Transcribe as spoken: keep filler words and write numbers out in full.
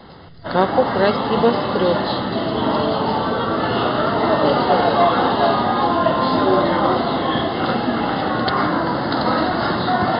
Как украсть небоскреб?